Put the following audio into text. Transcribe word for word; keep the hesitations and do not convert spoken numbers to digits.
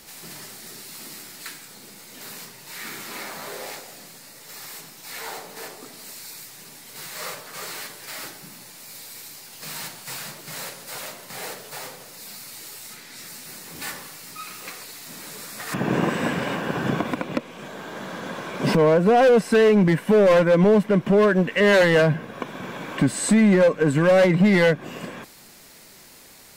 So as I was saying before, the most important area to seal is right here.